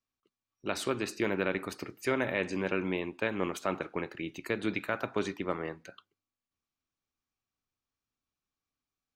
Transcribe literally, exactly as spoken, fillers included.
La sua gestione della ricostruzione è generalmente, nonostante alcune critiche, giudicata positivamente.